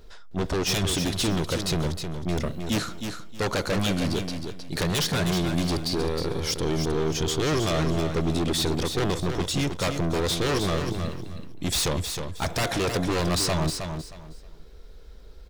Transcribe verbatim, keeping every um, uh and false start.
мы получаем субъективную картину мира, их, их, то, как они видят. И, конечно, они видят, что им было очень сложно, они победили всех драконов на пути, как им было сложно, и все. А так ли это было на самом